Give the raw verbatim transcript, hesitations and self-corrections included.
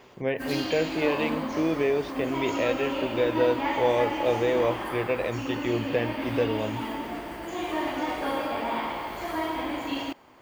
When interfering, two waves can be added together for a wave of greater amplitude than either one.